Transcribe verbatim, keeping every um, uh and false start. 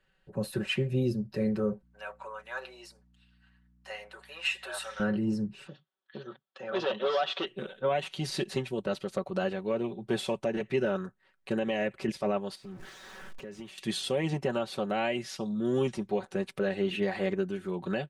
construtivismo, tendo neocolonialismo, tendo institucionalismo. Pois é, eu acho que, eu acho que se, se a gente voltasse para a faculdade agora, o pessoal estaria pirando. Porque na minha época eles falavam assim, que as instituições internacionais são muito importantes para reger a regra do jogo, né?